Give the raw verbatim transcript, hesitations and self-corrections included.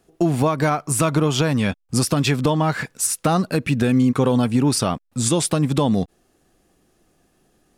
Uwaga, zagrożenie. Zostańcie w domach. Stan epidemii koronawirusa. Zostań w domu.